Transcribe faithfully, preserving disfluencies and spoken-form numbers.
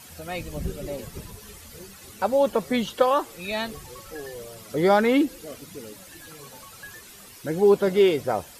Samay ko mo sanay. Amo to fish to? Iyan. Ayani? Nagbuo ta gi isa.